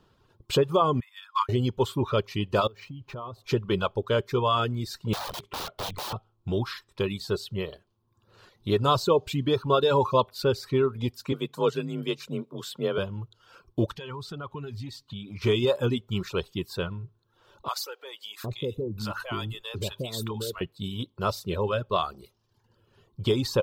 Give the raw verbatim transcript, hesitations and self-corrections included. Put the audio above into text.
Před vámi je, vážení posluchači, další část četby na pokračování z knihy Muž, který se směje. Jedná se o příběh mladého chlapce s chirurgicky vytvořeným věčným úsměvem, u kterého se nakonec zjistí, že je elitním šlechticem, a slepé dívky, zachráněné před jistou smrtí na sněhové pláni. Děj se